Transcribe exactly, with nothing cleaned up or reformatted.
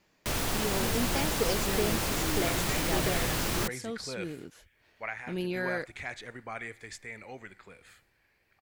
You intend to extend his plans with her. So smooth. What I have I mean, to do, you're... I have to catch everybody if they stand over the cliff.